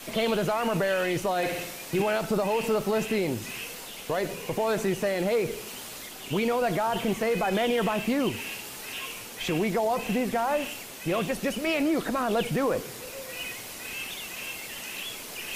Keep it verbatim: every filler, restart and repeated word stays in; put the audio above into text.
came with his armor bearer, and he's like, he went up to the host of the Philistines. Right before this, he's saying, hey, we know that God can save by many or by few. Should we go up to these guys? You know, just, just me and you. Come on, let's do it.